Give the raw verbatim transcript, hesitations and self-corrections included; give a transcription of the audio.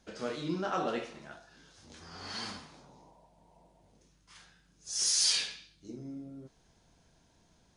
Jag tar in alla riktningar. In.